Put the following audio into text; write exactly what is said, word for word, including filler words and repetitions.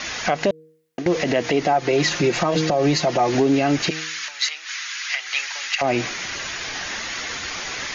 After we look at the database, we found stories about Gunyang Ching and Ding Kun Choi.